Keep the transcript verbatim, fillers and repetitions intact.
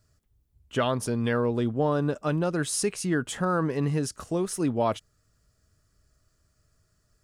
Johnson narrowly won another six-year term in his closely watched